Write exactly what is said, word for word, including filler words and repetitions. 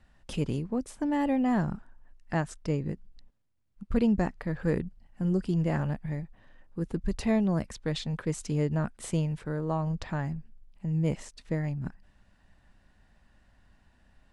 "Kitty, what's the matter now?" asked David, putting back her hood and looking down at her with the paternal expression Christie had not seen for a long time and missed very much.